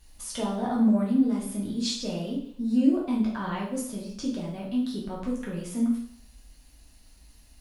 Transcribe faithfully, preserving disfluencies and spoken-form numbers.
Stella, a morning lesson each day. You and I will study together and keep up with Grace and